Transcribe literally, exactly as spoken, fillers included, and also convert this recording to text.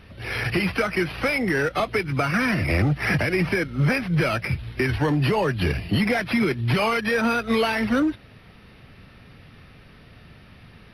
He stuck his finger up its behind, and he said, this duck is from Georgia. You got you a Georgia hunting license?